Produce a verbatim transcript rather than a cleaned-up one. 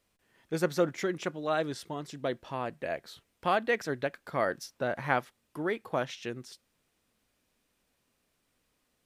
This episode of Trenton Ship Alive is sponsored by Pod Decks. Pod Decks are a deck of cards that have great questions